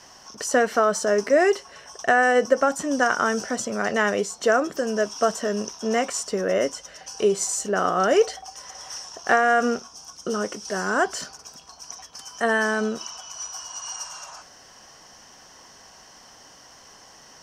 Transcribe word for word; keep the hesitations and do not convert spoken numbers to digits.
So far so good. Uh, the button that I'm pressing right now is jump, and the button next to it is slide, um, like that. Um,